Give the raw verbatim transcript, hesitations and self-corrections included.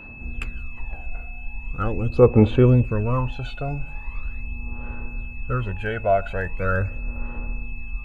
Outlets up in ceiling for alarm system. There's a J box right there.